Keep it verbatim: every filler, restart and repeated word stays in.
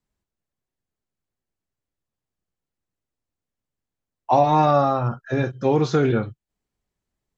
Aa, evet doğru söylüyorsun.